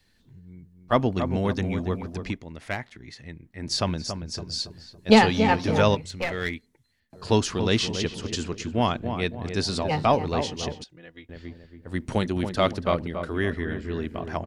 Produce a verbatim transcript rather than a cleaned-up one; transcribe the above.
Probably, Probably more than more you than work you with work the people in the factories in, in some instances. And yeah, so you yeah, develop some yeah. very close relationships, which is what you want. And yet, this is all yeah, about yeah. relationships. I mean, every, every every point that we've talked about in your career here is really about how